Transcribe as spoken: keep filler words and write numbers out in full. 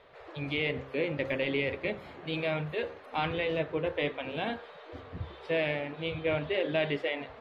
இங்கேயே இருக்குது, இந்த கடையிலேயே இருக்குது. நீங்கள் வந்துட்டு ஆன்லைனில் கூட பே பண்ணலாம். நீங்கள் வந்துட்டு எல்லா டிசைன்